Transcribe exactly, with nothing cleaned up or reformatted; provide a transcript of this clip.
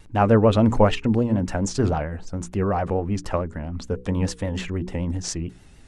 Now there was unquestionably an intense desire, since the arrival of these telegrams, that Phineas Finn should retain his seat.